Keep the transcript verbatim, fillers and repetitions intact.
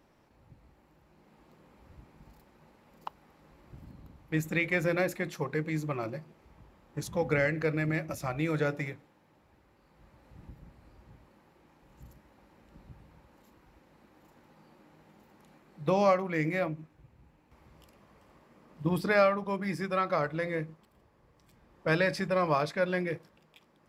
इस तरीके से ना इसके छोटे पीस बना लें, इसको ग्राइंड करने में आसानी हो जाती है। दो आड़ू लेंगे हम, दूसरे आड़ू को भी इसी तरह काट लेंगे। पहले अच्छी तरह वॉश कर लेंगे,